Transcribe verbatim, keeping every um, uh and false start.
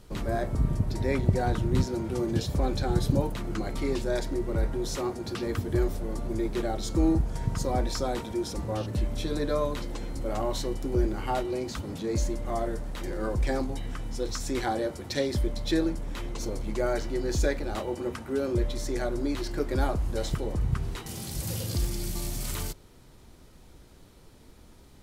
Back today, you guys, the reason I'm doing this fun time smoke, my kids asked me would I do something today for them for when they get out of school, so I decided to do some barbecue chili dogs, but I also threw in the hot links from J C Potter and Earl Campbell, so to see how that would taste with the chili. So if you guys give me a second, I'll open up the grill and let you see how the meat is cooking out thus far.